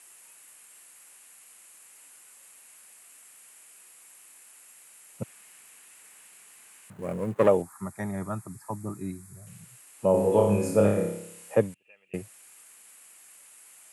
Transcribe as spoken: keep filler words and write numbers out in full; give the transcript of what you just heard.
يعني أنت لو في مكاني هيبقى أنت بتفضّل إيه؟ يعني لو الموضوع بالنسبة لك تحب تعمل إيه؟